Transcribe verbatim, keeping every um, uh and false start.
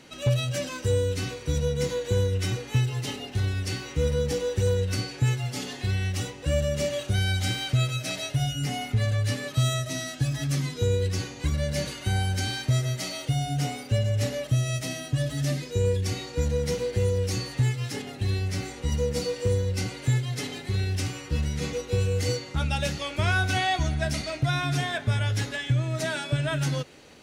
Ándale, comadre, busca tu compadre para que te ayude a bailar la botella.